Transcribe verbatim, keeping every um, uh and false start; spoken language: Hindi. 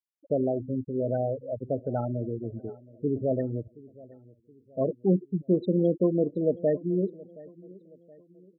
का लाइसेंस वगैरह आपका चलान हो जाएगा पुलिस वाले में। और उस सिचुएशन में तो मेरे को लगता है कि